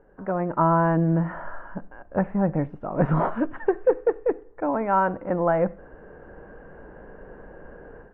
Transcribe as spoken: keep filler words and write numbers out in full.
going on. I feel like there's just always a lot going on in life.